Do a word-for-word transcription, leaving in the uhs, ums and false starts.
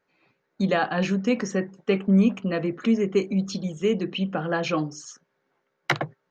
Il a ajouté que cette technique n'avait plus été utilisée depuis par l'agence.